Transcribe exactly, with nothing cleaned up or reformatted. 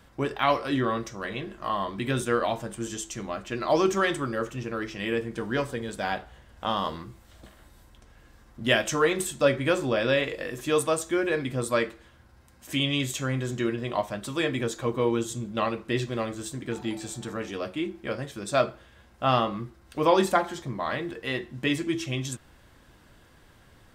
without your own terrain, um, because their offense was just too much. And although terrains were nerfed in Generation eight, I think the real thing is that, um, yeah, terrains, like, because Lele, it feels less good, and because, like, Feeney's terrain doesn't do anything offensively, and because Coco is non basically non-existent because of the existence of Regieleki. Yo, thanks for the sub. Um, with all these factors combined, it basically changes